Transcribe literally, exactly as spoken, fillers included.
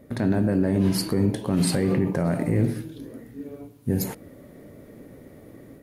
Another line is going to coincide with our F. Just